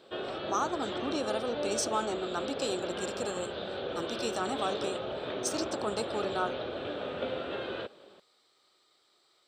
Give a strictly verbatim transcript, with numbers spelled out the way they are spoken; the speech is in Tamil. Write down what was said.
மாதவன் கூடிய விரைவில் பேசுவான் என்னும் நம்பிக்கை எங்களுக்கு இருக்கிறது. நம்பிக்கை தானே வாழ்க்கை. சிரித்து கொண்டே கூறினாள்.